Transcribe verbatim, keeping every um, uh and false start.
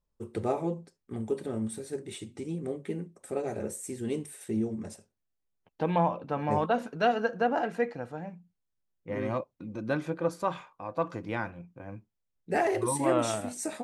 كنت بقعد من كتر ما المسلسل بيشدني ممكن اتفرج على بس سيزونين في يوم مثلا. طب ما هو طب ما هو ده ده ده, ده بقى الفكرة، فاهم؟ يعني مم. هو ده, ده الفكرة الصح اعتقد، يعني فاهم. لا هي بص، هو هي مش في صح